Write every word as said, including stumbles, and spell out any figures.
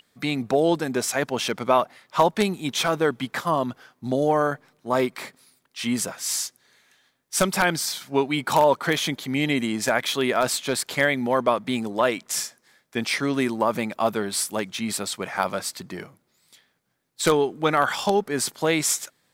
being bold in discipleship, about helping each other become more like Jesus. Sometimes what we call Christian community is actually us just caring more about being liked than truly loving others like Jesus would have us to do. So when our hope is placed